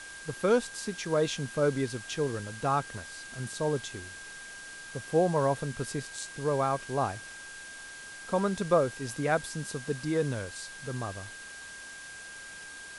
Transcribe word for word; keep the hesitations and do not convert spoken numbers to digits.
The first situation phobias of children are darkness and solitude. The former often persists throughout life. Common to both is the absence of the dear nurse, the mother.